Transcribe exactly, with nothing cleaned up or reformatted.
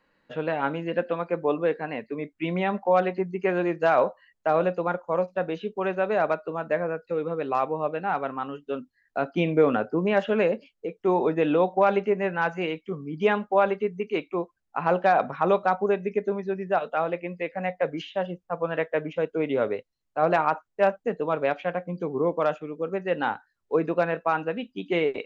আসলে আমি যেটা তোমাকে বলবো, এখানে তুমি প্রিমিয়াম কোয়ালিটির দিকে যদি যাও তাহলে তোমার খরচটা বেশি পড়ে যাবে, আবার তোমার দেখা যাচ্ছে ওইভাবে লাভও হবে না, আবার মানুষজন আহ, কিনবেও না। তুমি আসলে একটু ওই যে লো কোয়ালিটির না যে একটু মিডিয়াম কোয়ালিটির দিকে, একটু হালকা ভালো কাপড়ের দিকে তুমি যদি যাও, তাহলে কিন্তু এখানে একটা বিশ্বাস স্থাপনের একটা বিষয় তৈরি হবে। তাহলে আস্তে আস্তে তোমার ব্যবসাটা কিন্তু গ্রো করা শুরু করবে, যে না, ওই দোকানের পাঞ্জাবি টিকে